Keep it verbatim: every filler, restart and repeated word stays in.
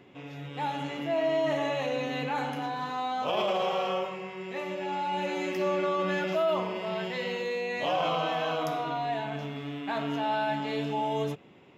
Samsa